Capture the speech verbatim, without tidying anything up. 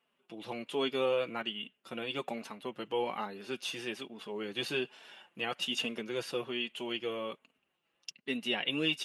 普通做一个哪里可能一个工厂做 paper 啊，也是其实也是无所谓的，就是你要提前跟这个社会做一个边界啊，因为其